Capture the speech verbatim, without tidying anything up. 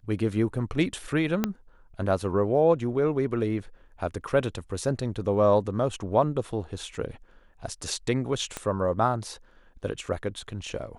We give you complete freedom, and as a reward you will, we believe, have the credit of presenting to the world the most wonderful history, as distinguished from romance, that its records can show.